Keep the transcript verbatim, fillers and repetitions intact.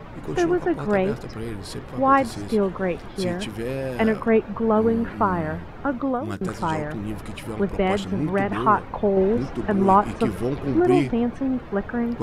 There was a great, wide steel grate here, and a great glowing fire, a glowing fire, with beds of red-hot coals and lots of little dancing, flickering